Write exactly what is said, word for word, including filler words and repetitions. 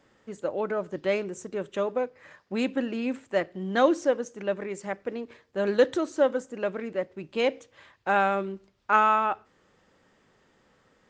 is the order of the day in the city of Joburg. We believe that no service delivery is happening. The little service delivery that we get um, are